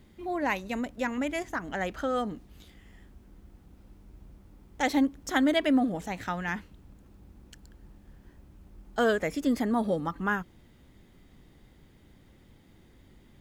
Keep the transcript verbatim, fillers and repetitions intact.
พูดอะไรยังไม่ยังไม่ได้สั่งอะไรเพิ่มแต่ฉันฉันไม่ได้ไปโมโหใส่เขานะเออแต่ที่จริงฉันโมโหมาก